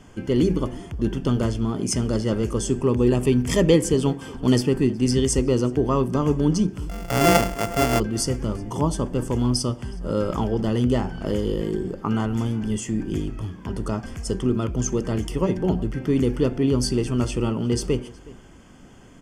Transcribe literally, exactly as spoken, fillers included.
Il était libre de tout engagement. Il s'est engagé avec ce club. Il a fait une très belle saison. On espère que Désiré Segbe-Ezankor va rebondir à cause de cette grosse performance euh, en Rodalinga, euh, en Allemagne bien sûr. Et bon, en tout cas, c'est tout le mal qu'on souhaite à l'écureuil. Bon, depuis peu, il n'est plus appelé en sélection nationale. On espère